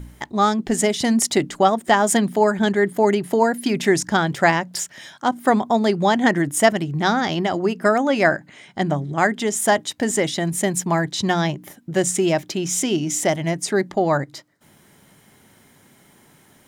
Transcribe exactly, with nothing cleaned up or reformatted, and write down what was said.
Long positions to twelve thousand four hundred forty-four futures contracts, up from only one hundred seventy-nine a week earlier, and the largest such position since March ninth, the C F T C said in its report.